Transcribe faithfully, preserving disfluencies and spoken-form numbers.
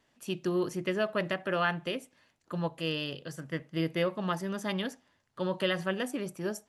Si tú, si te has dado cuenta, pero antes, como que, o sea, te, te- te digo como hace unos años, como que las faldas y vestidos